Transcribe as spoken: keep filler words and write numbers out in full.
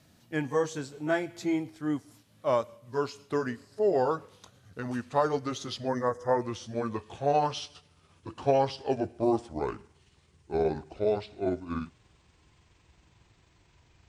in verses nineteen through uh, verse thirty-four. And we've titled this this morning, I've titled this morning, the cost, the cost of a birthright. Uh, the cost of a